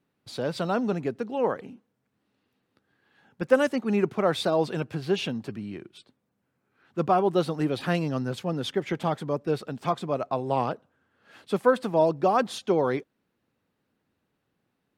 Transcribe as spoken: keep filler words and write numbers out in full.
says, and I'm going to get the glory. But then I think we need to put ourselves in a position to be used. The Bible doesn't leave us hanging on this one. The Scripture talks about this and talks about it a lot. So first of all, God's story